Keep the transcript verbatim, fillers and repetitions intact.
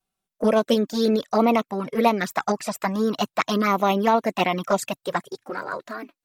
Kurotin kiinni omenapuun ylemmästä oksasta niin, että enää vain jalkateräni koskettivat ikkunalautaan.